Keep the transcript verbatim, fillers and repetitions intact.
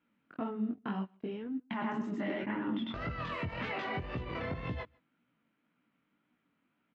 Komm auf dem Herzensplayground.